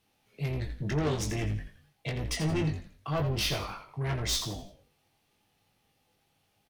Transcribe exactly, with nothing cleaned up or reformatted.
in Droylsden and attended Audenshaw Grammar School.